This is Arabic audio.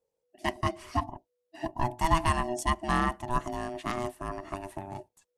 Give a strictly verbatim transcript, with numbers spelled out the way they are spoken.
قلت لك انا من ساعة ما قعدت لوحدي انا مش عارف اعمل حاجة في البيت.